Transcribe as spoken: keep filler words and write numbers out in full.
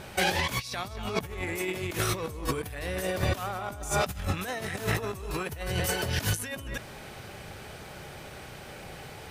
शाम भी खूब है पास महबूब है जिंदगी